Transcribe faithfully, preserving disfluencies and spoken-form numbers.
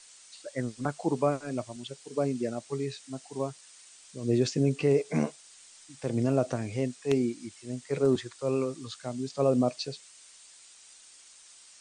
en una curva, en la famosa curva de Indianápolis, una curva donde ellos tienen que, terminan la tangente y, y tienen que reducir todos los, los cambios, todas las marchas.